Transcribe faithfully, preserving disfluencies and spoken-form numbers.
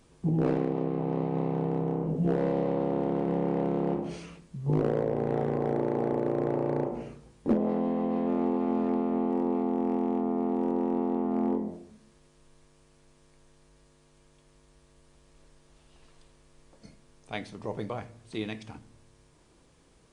Thanks for dropping by. See you next time.